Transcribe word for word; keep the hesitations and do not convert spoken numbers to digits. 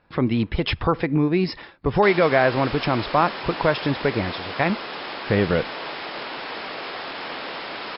from the Pitch Perfect movies. Before you go, guys, I want to put you on the spot. Quick questions, quick answers, okay? Favorite.